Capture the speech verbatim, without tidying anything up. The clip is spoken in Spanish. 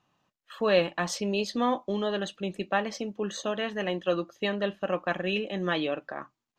Fue, asimismo, uno de los principales impulsores de la introducción del ferrocarril en Mallorca.